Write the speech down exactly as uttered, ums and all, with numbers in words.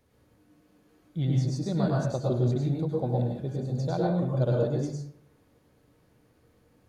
Il sistema è stato definito come presidenziale con caratteristiche